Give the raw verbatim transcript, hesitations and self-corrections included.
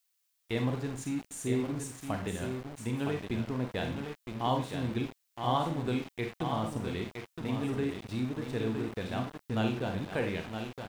emergency savings ഫണ്ടിന് നിങ്ങളെ പിന്തുണയ്ക്കാൻ ആവശ്യമെങ്കിൽ ആറ് മുതൽ എട്ട് മാസം വരെ നിങ്ങളുടെ ജീവിത ചെലവുകൾക്കെല്ലാം നൽകാനും കഴിയണം നൽകാൻ